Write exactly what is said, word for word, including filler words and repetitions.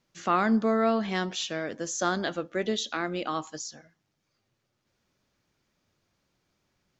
Farnborough, Hampshire, the son of a British Army officer.